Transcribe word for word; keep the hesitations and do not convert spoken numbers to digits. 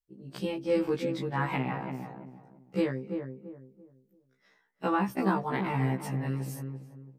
You can't give what you do not have. Period. The last thing I want to add to this